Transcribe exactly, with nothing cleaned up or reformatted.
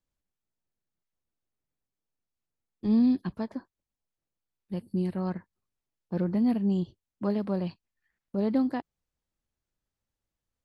Hmm, apa tuh? Black Mirror. Baru denger nih. Boleh, boleh. Boleh dong, Kak.